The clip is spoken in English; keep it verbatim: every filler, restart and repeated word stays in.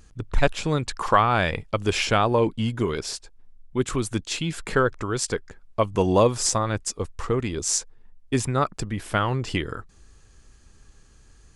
The petulant cry of the shallow egoist, which was the chief characteristic of the love sonnets of Proteus, is not to be found here.